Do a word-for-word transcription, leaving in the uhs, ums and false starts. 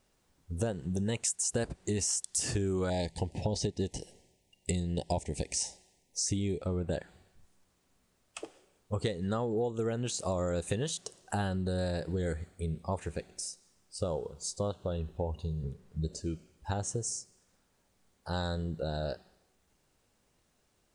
Then the next step is to uh, composite it in After Effects. See you over there. Okay, now all the renders are finished and uh, we're in After Effects. So start by importing the two passes and uh,